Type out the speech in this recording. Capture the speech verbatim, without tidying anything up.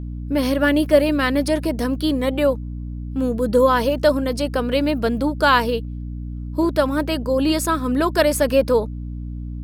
महिरबानी करे मैनेजर खे धमकी न ॾियो। मूं ॿुधो आहे त हुन जे कमिरे में बंदूक आहे। हू तव्हां ते गोलीअ सां हमिलो करे सघे थो।